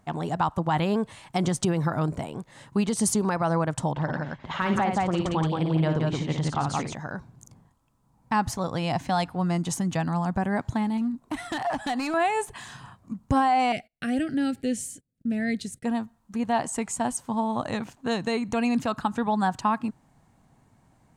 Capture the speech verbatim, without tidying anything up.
family about the wedding and just doing her own thing. We just assumed my brother would have told her. Hindsight's twenty twenty, and we know that we should have just gone straight to her. Absolutely. I feel like women just in general are better at planning anyways. But I don't know if this marriage is going to be that successful if the, they don't even feel comfortable enough talking.